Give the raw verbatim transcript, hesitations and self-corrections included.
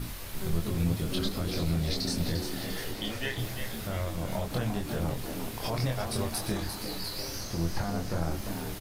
Тэгээд өмнөд явж байгаа тойлог өмнө ярьчихсан тийм. Одоо ингээд хоолны газрууд дээр тэгвэл та надаа